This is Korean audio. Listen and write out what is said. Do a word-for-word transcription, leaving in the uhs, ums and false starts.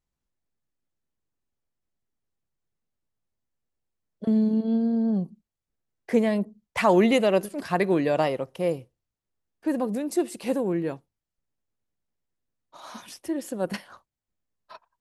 음, 그냥 다 올리더라도 좀 가리고 올려라, 이렇게. 그래서 막 눈치 없이 계속 올려. 아, 스트레스 받아요.